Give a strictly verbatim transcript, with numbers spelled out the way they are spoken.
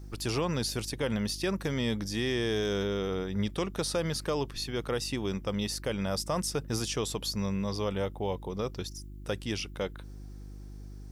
протяженные, с вертикальными стенками, где не только сами скалы по себе красивые, но там есть скальные останцы, из-за чего, собственно, назвали Аку-Аку, да, то есть такие же, как